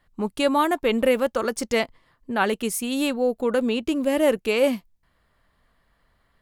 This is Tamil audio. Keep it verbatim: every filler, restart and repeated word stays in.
முக்கியமான பென்டிரைவ தொலைச்சிட்டேன், நாளைக்கு சிஇஓ கூட மீட்டிங் வேற இருக்கே.